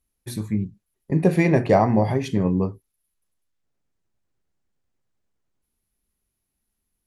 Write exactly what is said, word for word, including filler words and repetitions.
نفسه فيه. انت فينك يا عم؟ وحشني والله.